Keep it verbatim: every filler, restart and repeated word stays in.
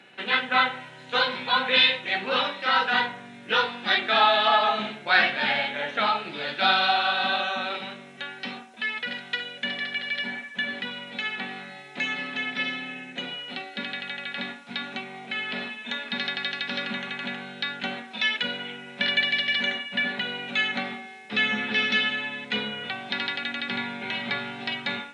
Nhân dân xuân phong đi tìm hướng cho dân, lúc thành công quay về đời sống người dân.